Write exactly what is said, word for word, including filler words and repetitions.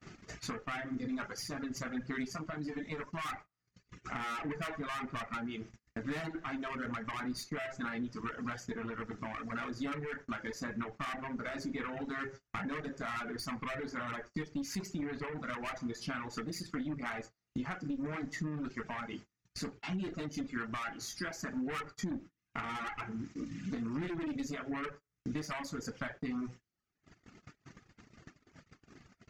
So if I'm getting up at seven, seven thirty, sometimes even eight o'clock, uh, without the alarm clock, I mean, then I know that my body's stressed and I need to rest it a little bit more. When I was younger, like I said, no problem. But as you get older, I know that uh, there's some brothers that are like fifty, sixty years old that are watching this channel. So this is for you guys. You have to be more in tune with your body. So pay attention to your body. Stress at work too. Uh, I've been really, really busy at work. This also is affecting